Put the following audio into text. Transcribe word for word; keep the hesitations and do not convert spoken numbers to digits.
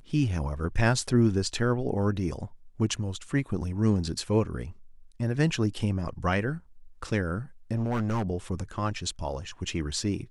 He, however, passed through this terrible ordeal, which most frequently ruins its votary, and eventually came out brighter, clearer, and more noble for the conscience polish which he received.